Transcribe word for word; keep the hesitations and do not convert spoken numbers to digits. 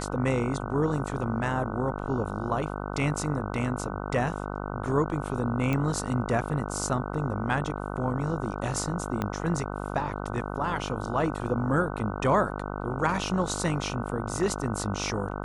the mazed, whirling through the mad whirlpool of life, dancing the dance of death, groping for the nameless, indefinite something, the magic formula, the essence, the intrinsic fact, the flash of light through the murk and dark, the rational sanction for existence, in short,